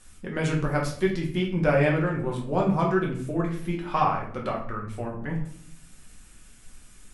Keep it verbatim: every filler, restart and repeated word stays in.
It measured perhaps fifty feet in diameter and was one hundred forty feet high, the doctor informed me.